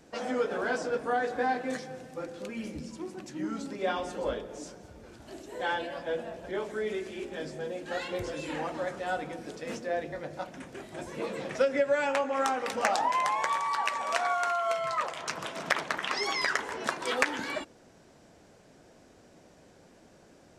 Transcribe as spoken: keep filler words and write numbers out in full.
Do with the rest of the prize package, but please use the Altoids. And, and feel free to eat as many cupcakes as you want right now to get the taste out of your mouth. So let's give Ryan one more round of applause.